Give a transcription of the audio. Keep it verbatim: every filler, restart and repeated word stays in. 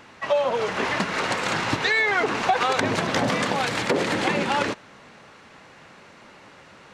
Oh, dude! Dude! Uh, hey, um,